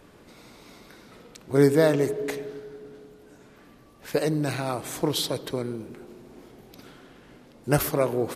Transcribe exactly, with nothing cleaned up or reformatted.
ولذلك فإنها فرصة نفرغ